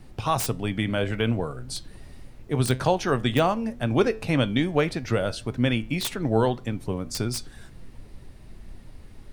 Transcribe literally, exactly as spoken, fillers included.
possibly be measured in words. It was a culture of the young, and with it came a new way to dress with many Eastern world influences.